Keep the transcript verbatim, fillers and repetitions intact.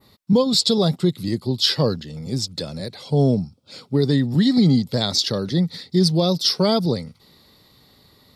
Most electric vehicle charging is done at home. Where they really need fast charging is while traveling.